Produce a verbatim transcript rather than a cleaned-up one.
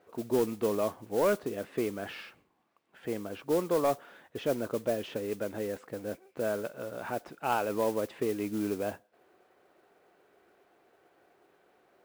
gondola volt, ilyen fémes, fémes gondola, és ennek a belsejében helyezkedett el, hát állva vagy félig ülve